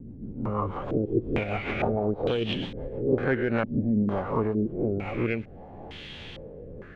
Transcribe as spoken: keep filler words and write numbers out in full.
Um, it's, uh, we played, we played good enough. We didn't, uh, we didn't